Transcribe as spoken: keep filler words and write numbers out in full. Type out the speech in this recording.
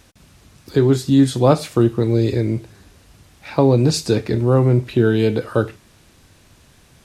It was used less frequently in Hellenistic and Roman period architecture.